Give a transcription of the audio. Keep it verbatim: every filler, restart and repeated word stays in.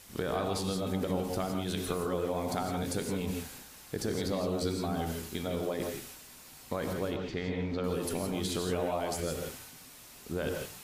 Yeah, I listened to nothing but old time music for a really long time, and it took me, it took me until I was in my, you know, late, like late teens, early twenties to realize that, that